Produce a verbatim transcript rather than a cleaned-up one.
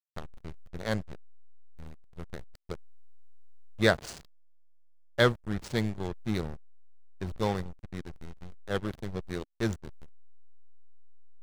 and yes, every single deal is going to be the demon. Every single deal is the demon.